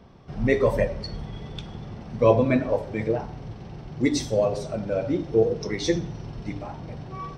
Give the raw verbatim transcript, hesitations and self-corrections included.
make effect Government of Meghalaya, which falls under the Cooperation Department.